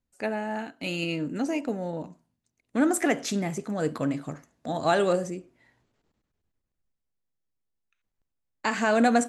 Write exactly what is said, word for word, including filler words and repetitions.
Máscara, eh, no sé, como una máscara china, así como de conejo o, o algo así. Ajá, una